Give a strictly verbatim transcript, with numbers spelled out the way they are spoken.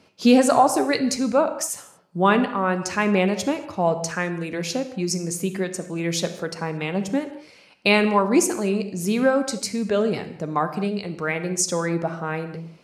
He has also written two books, one on time management called Time Leadership, Using the Secrets of Leadership for Time Management, and more recently, Zero to Two Billion, the marketing and branding story behind